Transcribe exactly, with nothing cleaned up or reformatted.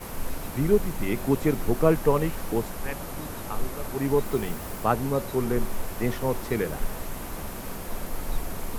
বিরতিতে কোচের vocal tonic ও strategic হালকা পরিবর্তনে বাজিমাত করলেন দেশজ ছেলেরা।